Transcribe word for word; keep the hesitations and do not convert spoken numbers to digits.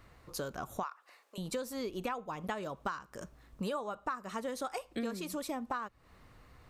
者的话，你就是一定要玩到有 bug， 你有玩 bug 他就会说哎、欸，游戏出现 bug、嗯、